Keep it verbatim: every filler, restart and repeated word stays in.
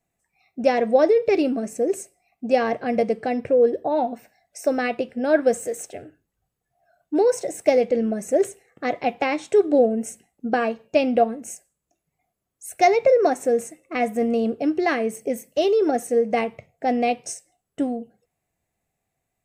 They are voluntary muscles. They are under the control of somatic nervous system. Most skeletal muscles are attached to bones by tendons. Skeletal muscles, as the name implies, is any muscle that connects to